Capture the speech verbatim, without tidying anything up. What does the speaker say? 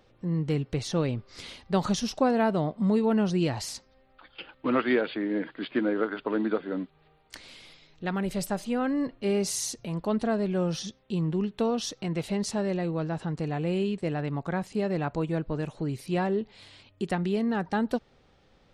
del P S O E. Don Jesús Cuadrado, muy buenos días. Buenos días, sí, Cristina, y gracias por la invitación. La manifestación es en contra de los indultos, en defensa de la igualdad ante la ley, de la democracia, del apoyo al Poder Judicial y también a tantos